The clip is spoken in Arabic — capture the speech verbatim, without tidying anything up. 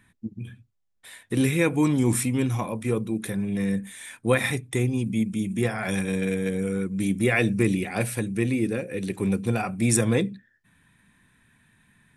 اللي هي بني وفي منها ابيض، وكان آه، واحد تاني بي- بيبيع آه، بيبيع البلي. عارفه البلي ده اللي كنا بنلعب بيه زمان؟